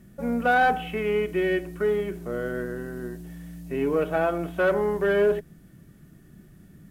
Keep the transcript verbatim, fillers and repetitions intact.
Lad she did prefer, he was handsome, brisk,